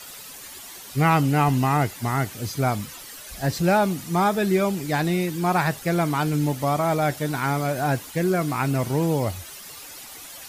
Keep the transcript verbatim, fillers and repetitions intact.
نعم نعم، معك معك اسلام. اسلام، ما باليوم يعني ما راح اتكلم عن المباراة، لكن اتكلم عن الروح.